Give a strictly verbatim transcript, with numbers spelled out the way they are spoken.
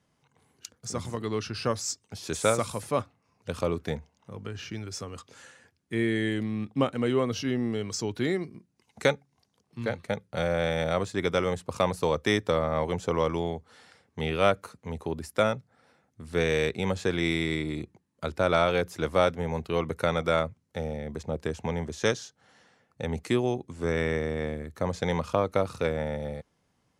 הסחף הגדול שש"ס סחפה. לחלוטין. הרבה שין וסמך. מה, הם היו אנשים מסורתיים? כן, כן, כן. אבא שלי גדל במשפחה מסורתית, ההורים שלו עלו מעיראק, מקורדיסטן, ואימא שלי עלתה לארץ לבד ממונטריאול בקנדה בשנת שמונים ושש. הם הכירו, וכמה שנים אחר כך